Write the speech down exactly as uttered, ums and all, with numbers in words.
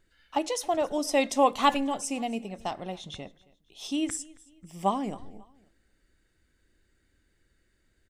I just want to also talk, having not seen anything of that relationship, he's vile.